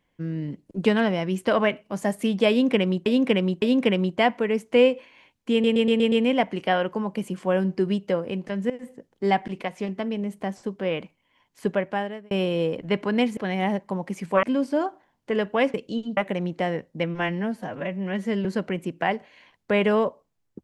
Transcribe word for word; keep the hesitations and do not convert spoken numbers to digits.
Mm, yo no lo había visto. A ver, o sea, sí, ya hay en cremita, hay en cremita, hay en cremita, pero este tiene, tiene, tiene tiene el aplicador como que si fuera un tubito. Entonces, la aplicación también está súper, súper padre de, de ponerse, poner a- como que si fuera incluso, te lo puedes y la cremita de, de manos, a ver, no es el uso principal, pero